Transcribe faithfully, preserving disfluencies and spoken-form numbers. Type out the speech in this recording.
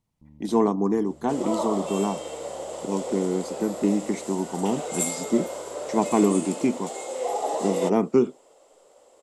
Ils ont la monnaie locale et ils ont le dollar. Donc, euh, c'est un pays que je te recommande à visiter. Tu vas pas le regretter, quoi. Donc, voilà un peu.